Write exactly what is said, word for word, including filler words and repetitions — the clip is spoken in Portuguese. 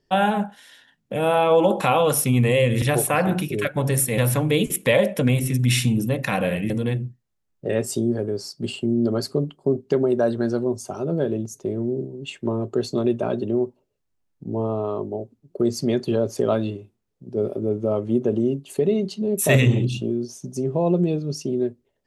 ah, o local, assim, né? Eles já Pô, com sabem o que que tá certeza. acontecendo. Já são bem espertos também, esses bichinhos, né, cara? Eles, né? É, sim, velho, os bichinhos, ainda mais quando, quando tem uma idade mais avançada, velho, eles têm um, ixi, uma personalidade ali, um, uma, um conhecimento já, sei lá, de, da, da, da vida ali diferente, né, cara? Os Sim. bichinhos se desenrolam mesmo, assim, né?